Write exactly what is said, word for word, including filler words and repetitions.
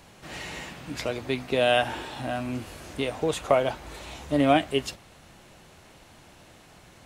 Looks like a big uh, um, yeah, horse crater. Anyway, it's